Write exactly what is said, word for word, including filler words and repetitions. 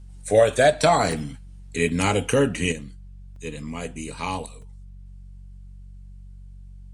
For at that time it had not occurred to him that it might be hollow.